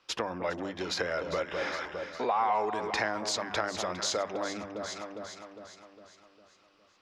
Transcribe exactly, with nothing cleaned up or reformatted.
storm like we just had, but loud, intense, sometimes unsettling.